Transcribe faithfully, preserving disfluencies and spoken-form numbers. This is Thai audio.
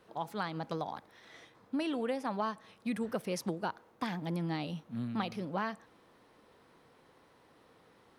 ออฟไลน์มาตลอดไม่รู้ด้วยซ้ำว่า YouTube กับ Facebook อ่ะต่างกันยังไงหมายถึงว่า